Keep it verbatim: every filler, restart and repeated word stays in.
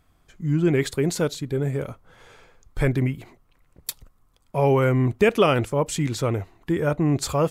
ydet en ekstra indsats i denne her pandemi. Og øhm, deadline for opsigelserne, det er den tredivte